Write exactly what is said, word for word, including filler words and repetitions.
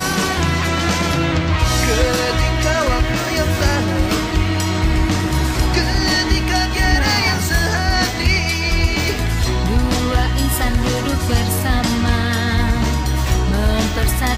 Ketika waktu yang salah, ketika tiada yang sehati, dua insan duduk bersama mempersatukan